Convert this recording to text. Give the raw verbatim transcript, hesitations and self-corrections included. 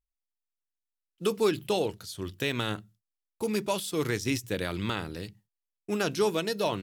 Dopo il talk sul tema "Come posso resistere al male?", una giovane donna